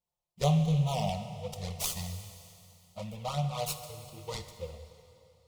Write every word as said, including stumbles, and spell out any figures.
Younger man, what I see, and the man asked him to wait there.